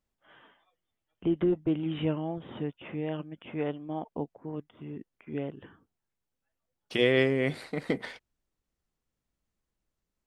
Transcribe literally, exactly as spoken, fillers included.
Les deux belligérants se tuèrent mutuellement au cours du duel. ¿Qué?